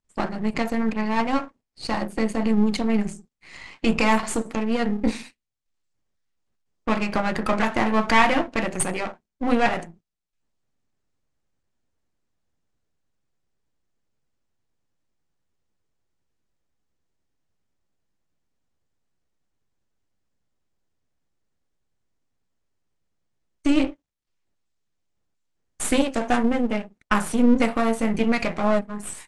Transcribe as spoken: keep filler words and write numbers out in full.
Cuando tenés que hacer un regalo, ya se sale mucho menos y queda súper bien, porque como que compraste algo caro, pero te salió muy barato. Sí, sí, totalmente. Así dejo de sentirme que pago de más.